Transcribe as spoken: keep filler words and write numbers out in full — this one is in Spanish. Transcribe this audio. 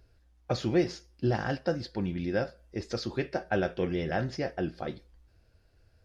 A su vez, la alta disponibilidad está sujeta a la tolerancia al fallo.